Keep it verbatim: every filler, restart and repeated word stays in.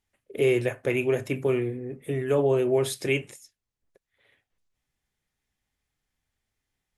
eh, las películas tipo el, el Lobo de Wall Street.